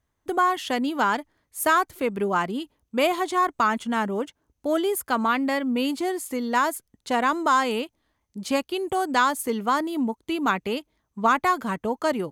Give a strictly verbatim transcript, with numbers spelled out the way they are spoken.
બાદમાં શનિવાર, સાત ફેબ્રુઆરી, બે હજાર પાંચના રોજ police commander major Silas ચરામ્બાએ Jacinto દા સિલ્વાની મુક્તિ માટે વાટાઘાટો કર્યો.